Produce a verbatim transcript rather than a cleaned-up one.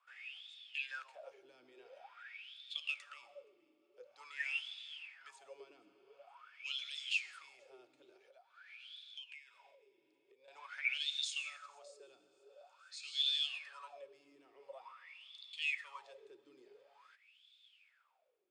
إلا هو كأحلامنا فقد قيل الدنيا مثل منام والعيش فيها كالأحلام. وقيل إن نوحا عليه الصلاة والسلام سئل يا أطول النبيين عمرا كيف وجدت الدنيا؟